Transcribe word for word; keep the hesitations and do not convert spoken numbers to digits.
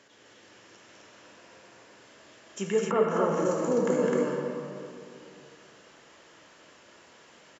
Тебе как зовут, кобра?